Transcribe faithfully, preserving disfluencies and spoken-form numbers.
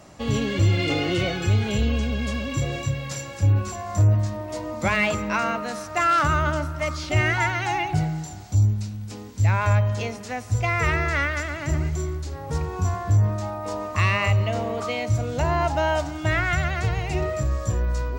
Bright are the stars that shine, dark is the sky. I know this love of mine